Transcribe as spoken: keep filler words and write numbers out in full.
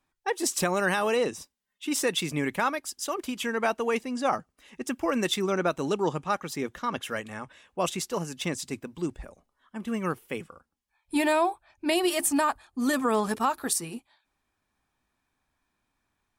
I'm just telling her how it is. She said she's new to comics, so I'm teaching her about the way things are. It's important that she learn about the liberal hypocrisy of comics right now, while she still has a chance to take the blue pill. I'm doing her a favor. You know, maybe it's not liberal hypocrisy.